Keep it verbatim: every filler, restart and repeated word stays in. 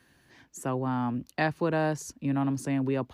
So um, F with us, you know what I'm saying? We